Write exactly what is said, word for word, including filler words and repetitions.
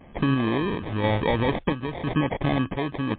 two years, uh, I've spent just as much time coaching the